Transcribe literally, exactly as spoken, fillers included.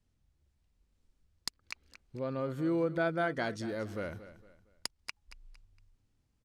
Ʋɔnɔviwo dada gadzi eve.